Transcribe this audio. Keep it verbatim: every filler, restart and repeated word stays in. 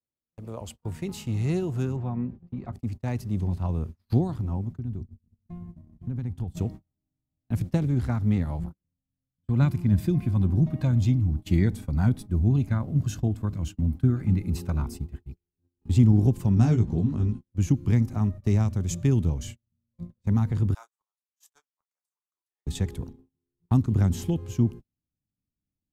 hebben we als provincie heel veel van die activiteiten die we ons hadden voorgenomen kunnen doen. En daar ben ik trots op. En daar vertellen we u graag meer over. Zo laat ik in een filmpje van de beroepentuin zien hoe Tjeerd vanuit de horeca omgeschoold wordt als monteur in de installatietechniek. We zien hoe Rob van Muilenkom een bezoek brengt aan Theater de Speeldoos. Zij maken gebruik van de sector. Hanke Bruins Slot bezoekt